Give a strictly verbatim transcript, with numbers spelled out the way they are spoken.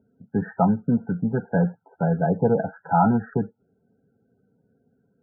bestanden zu dieser Zeit zwei weitere askanische